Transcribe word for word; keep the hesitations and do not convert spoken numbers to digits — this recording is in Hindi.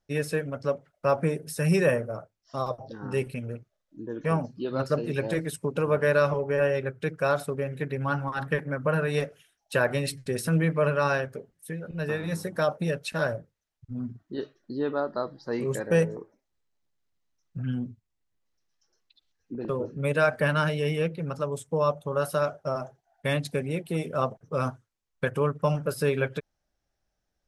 ये से मतलब काफी सही रहेगा, आप हाँ देखेंगे। क्यों? बिल्कुल, ये बात मतलब सही है। इलेक्ट्रिक स्कूटर वगैरह हो गया या इलेक्ट्रिक कार्स हो गए, इनकी डिमांड मार्केट में बढ़ रही है, चार्जिंग स्टेशन भी बढ़ रहा है, तो उसी नजरिए से हाँ काफी अच्छा है। हम्म, ये ये बात आप सही तो उस कह पे रहे हो। हम्म, तो बिल्कुल। मेरा कहना है यही है कि मतलब उसको आप थोड़ा सा कैच करिए कि आप अ, पेट्रोल पंप से इलेक्ट्रिक